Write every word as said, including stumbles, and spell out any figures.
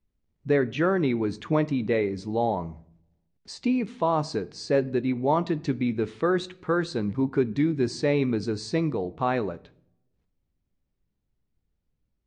Their journey was twenty days long. Steve Fossett said that he wanted to be the first person who could do the same as a single pilot.